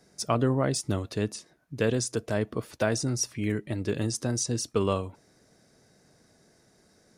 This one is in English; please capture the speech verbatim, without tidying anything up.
As otherwise noted, that is the type of Dyson sphere in the instances below.